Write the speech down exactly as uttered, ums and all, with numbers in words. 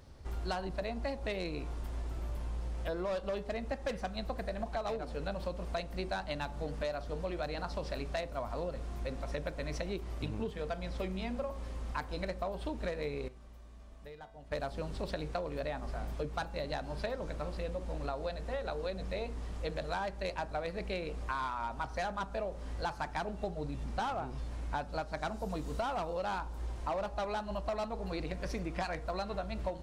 las diferentes este, los, los diferentes pensamientos que tenemos cada uno. La nación de nosotros está inscrita en la Confederación Bolivariana Socialista de Trabajadores. Ventacer pertenece allí. Uh-huh. Incluso yo también soy miembro aquí en el estado Sucre de, de la Confederación Socialista Bolivariana. O sea, soy parte de allá. No sé lo que está sucediendo con la U N T. La U N T, en verdad, este, a través de que a Marcela Máspero la sacaron como diputada. Uh-huh. a, la sacaron como diputada. Ahora, ahora está hablando, no está hablando como dirigente sindical, está hablando también con